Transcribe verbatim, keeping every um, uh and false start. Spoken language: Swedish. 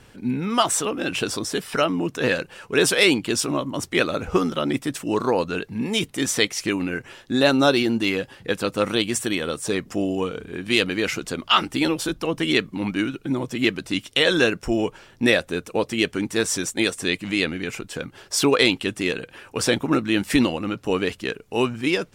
Massor av människor som ser fram emot det här. Och det är så enkelt som att man spelar etthundranittiotvå rader, nittiosex kronor, lämnar in det efter att ha registrerat sig på V M V sjuttiofem, antingen hos ett A T G-ombud, en A T G-butik, eller på nätet a t g punkt se slash v m v sjuttiofem. Så enkelt är det. Och sen kommer det bli en final om ett par veckor. Och vet